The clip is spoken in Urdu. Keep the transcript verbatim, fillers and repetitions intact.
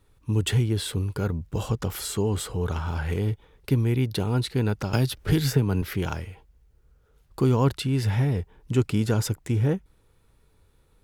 مجھے یہ سن کر بہت افسوس ہو رہا ہے کہ میری جانچ کے نتائج پھر سے منفی آئے۔ کوئی اور چیز ہے جو کی جا سکتی ہے؟